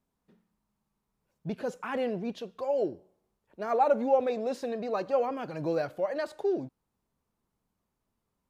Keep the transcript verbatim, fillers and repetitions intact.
because I didn't reach a goal. Now, a lot of you all may listen and be like, yo, I'm not going to go that far. And that's cool.